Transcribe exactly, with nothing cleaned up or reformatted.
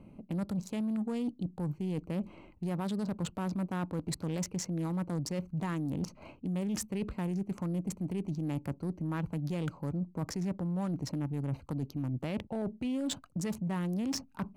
Ενώ τον Hemingway υποδίεται, διαβάζοντας αποσπάσματα από επιστολές και σημειώματα ο Jeff Daniels, η Meryl Streep χαρίζει τη φωνή της στην τρίτη γυναίκα του, τη Martha Gellhorn, που αξίζει από μόνη της ένα βιογραφικό ντοκιμαντέρ, ο οποίος Jeff Daniels